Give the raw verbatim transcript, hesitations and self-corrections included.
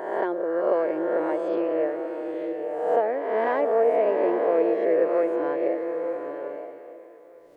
sound recording from my studio. Sir, can I voice anything for you through the voice market?